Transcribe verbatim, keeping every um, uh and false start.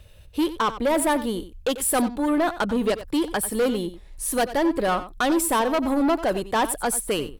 ही आपल्या जागी एक संपूर्ण अभिव्यक्ती असलेली स्वतंत्र आणि सार्वभौम कविताच असते.